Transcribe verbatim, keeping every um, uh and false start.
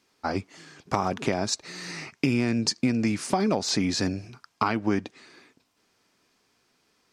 podcast. And in the final season, I would